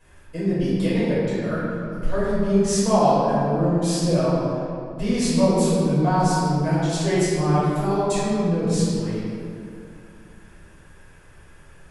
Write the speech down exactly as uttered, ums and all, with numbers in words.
In the beginning of dinner, the party being small and the room still, these motes from the mass of the magistrate's mind fell too noticeably.